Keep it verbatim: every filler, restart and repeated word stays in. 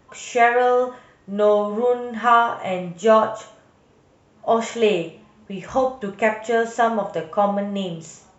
Cheryl Noronha and George Oehlers. We hope to capture some of the common names.